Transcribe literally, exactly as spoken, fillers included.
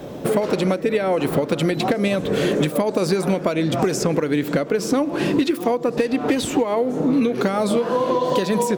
Falta de material, de falta de medicamento, de falta às vezes no aparelho de pressão para verificar a pressão e de falta até de pessoal, no caso que a gente citou